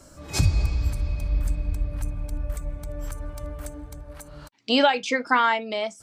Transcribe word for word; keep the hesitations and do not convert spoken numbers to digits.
Do you like true crime, miss?